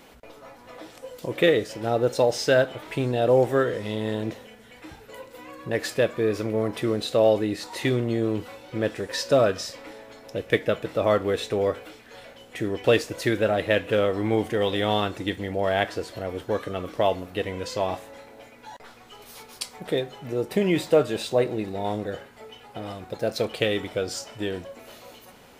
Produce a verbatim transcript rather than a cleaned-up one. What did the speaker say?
Okay, so now that's all set. I've peened that over, and next step is I'm going to install these two new metric studs that I picked up at the hardware store to replace the two that I had uh, removed early on to give me more access when I was working on the problem of getting this off. Okay, the two new studs are slightly longer, um, but that's okay because they're